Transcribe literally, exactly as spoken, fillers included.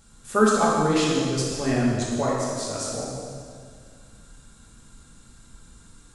First operation of this plan was quite successful.